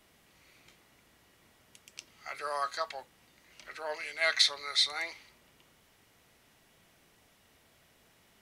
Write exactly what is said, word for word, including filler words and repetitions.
I draw a couple, I draw me an X on this thing.